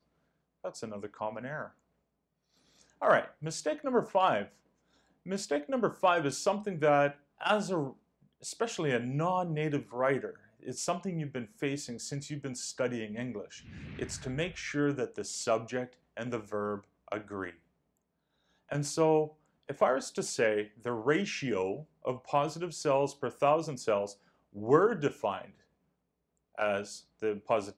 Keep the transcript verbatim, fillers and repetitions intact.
That's another common error. All right, mistake number five. Mistake number five is something that, as a, especially a non-native writer, it's something you've been facing since you've been studying English. It's to make sure that the subject and the verb agree. And so, if I was to say the ratio of positive cells per thousand cells were defined as the posit